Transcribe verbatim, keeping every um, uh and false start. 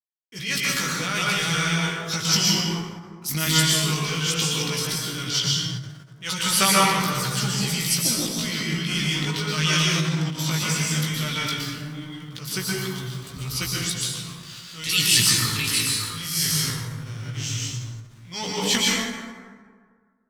Редко когда я хочу знать что-то, что-то совершенно. Я хочу сам хочу удивиться. Ух ты, блин, вот да, я буду ходить на медали. Мотоцикл, мотоцикл. Трицикл, трицикл. Ну, в общем,